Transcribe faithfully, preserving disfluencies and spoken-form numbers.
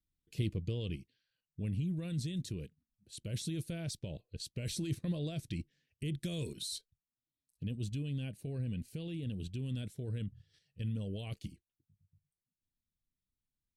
capability. When he runs into it, especially a fastball, especially from a lefty, it goes. And it was doing that for him in Philly, and it was doing that for him in Milwaukee.